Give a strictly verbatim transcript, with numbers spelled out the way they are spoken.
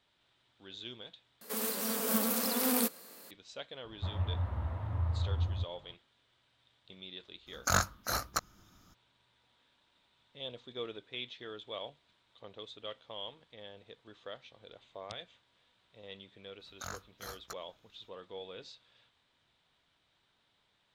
resume it. See, the second I resumed it, it starts resolving immediately here. And if we go to the page here as well, contosa dot com, and hit refresh, I'll hit F five, and you can notice that it's working here as well, which is what our goal is.